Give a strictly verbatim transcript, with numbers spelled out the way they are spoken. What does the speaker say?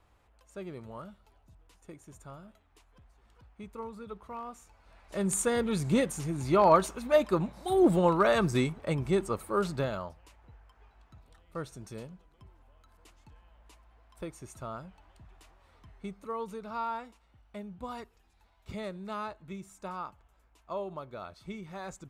Second and one. Takes his time. He throws it across. And Sanders gets his yards. Let's make a move on Ramsey and gets a first down. First and ten. Takes his time. He throws it high and but cannot be stopped. Oh my gosh. He has to